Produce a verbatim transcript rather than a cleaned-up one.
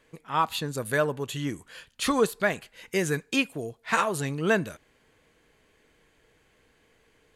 options available to you. Truist Bank is an equal housing lender.